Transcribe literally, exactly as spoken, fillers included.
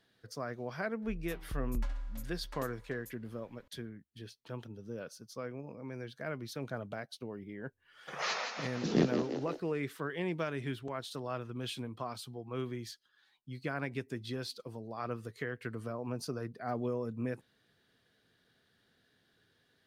It's like, well, how did we get from this part of the character development to just jump into this? It's like, well, I mean, there's got to be some kind of backstory here. And, you know, luckily for anybody who's watched a lot of the Mission Impossible movies, you got to get the gist of a lot of the character development. So they, I will admit,